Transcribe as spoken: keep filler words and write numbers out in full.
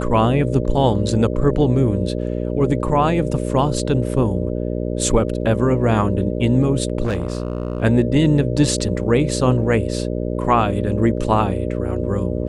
cry of the palms in the purple moons, or the cry of the frost and foam, swept ever around an inmost place, and the din of distant race on race cried and replied round Rome.